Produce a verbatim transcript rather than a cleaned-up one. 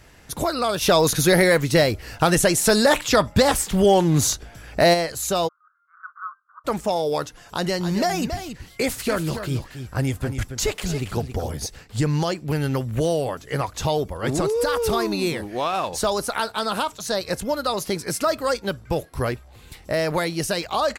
There's quite a lot of shows because we're here every day, and they say select your best ones. Uh, so them forward, and then and maybe, maybe if, you're, if lucky, you're lucky and you've been, and you've particularly, been particularly good boys, you might win an award in October, right? Ooh, so it's that time of year. Wow. So it's, and, and I have to say, it's one of those things, it's like writing a book, right? Uh, where you say, I